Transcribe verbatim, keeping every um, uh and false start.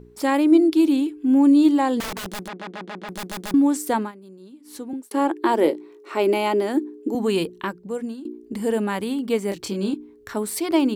जारिमिनगिरि मुनि लालनि बादिब्ला, मुइज जामानीनि सुबुंसार आरो हाइनायानो गुबैयै आकबरनि धोरोमारि गेजेरथिनि खावसे दायनिगिरि।